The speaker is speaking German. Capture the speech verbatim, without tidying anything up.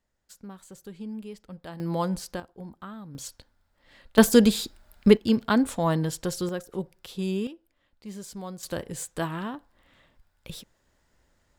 machst, dass du hingehst und dein Monster umarmst. Dass du dich mit ihm anfreundest, dass du sagst, okay, dieses Monster ist da, ich